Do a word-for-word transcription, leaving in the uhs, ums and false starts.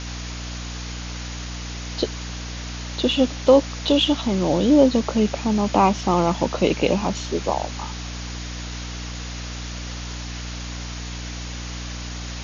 这就是都就是很容易的就可以看到大象，然后可以给它洗澡嘛。